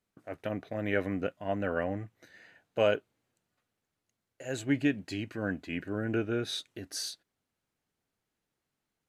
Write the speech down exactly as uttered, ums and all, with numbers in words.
I've done plenty of them on their own. But as we get deeper and deeper into this, it's